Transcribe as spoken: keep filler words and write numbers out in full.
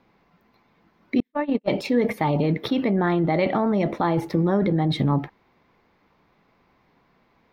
Before you get too excited, keep in mind that it only applies to low-dimensional.